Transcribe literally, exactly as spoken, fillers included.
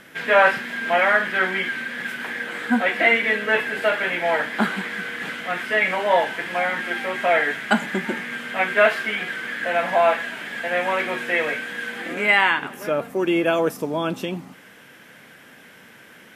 Just, my arms are weak. I can't even lift this up anymore. I'm saying hello because my arms are so tired. I'm dusty and I'm hot and I want to go sailing. Yeah. It's uh, forty-eight hours to launching.